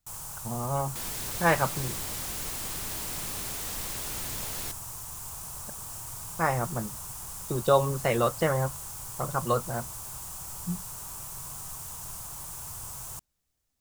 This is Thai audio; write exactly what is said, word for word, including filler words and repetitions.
อ๋อใช่ครับพี่ใช่ครับมันจู่โจมใส่รถใช่ไหมครับตอนขับรถนะครับ